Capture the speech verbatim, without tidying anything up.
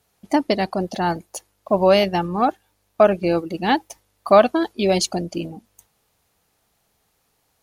Feta per a contralt, oboè d'amor, orgue obligat, corda i baix continu.